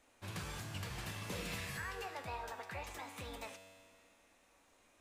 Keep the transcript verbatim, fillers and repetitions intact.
I'm in the middle of a Christmas scene.